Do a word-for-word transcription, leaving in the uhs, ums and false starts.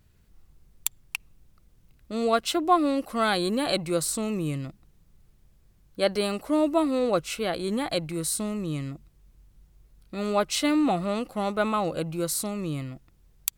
Nwɔtwe bɔ ho nkron a yenya aduɔson mmienu. Yɛde nkron bɔ ho nwɔtwe a yenya aduɔson mmienu. Nwɔtwe mmɔ ho nkron bɛma wo aduɔson mmienu.